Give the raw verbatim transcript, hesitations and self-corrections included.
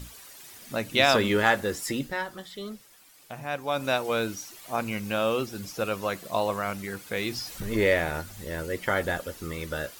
Like, yeah. So you had the C PAP machine? I had one that was on your nose instead of, like, all around your face. Yeah, yeah, they tried that with me, but